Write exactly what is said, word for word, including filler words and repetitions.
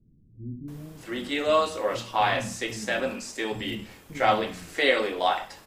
three kilos or as high as six, seven and still be traveling fairly light.